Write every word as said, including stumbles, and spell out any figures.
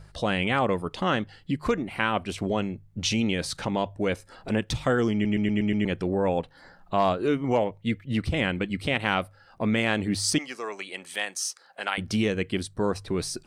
playing out over time, you couldn't have just one genius come up with an entirely new, new, new, new, new, new at the world. Uh, well, you you can, but you can't have a man who singularly invents an idea that gives birth to a